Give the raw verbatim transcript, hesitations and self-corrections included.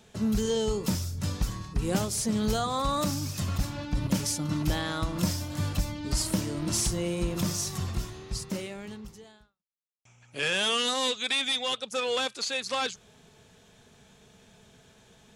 Blue, we all sing along. The ace on the mound is feeling the same, staring him down. Hello, good evening. Welcome to the Laughter Saves Lives.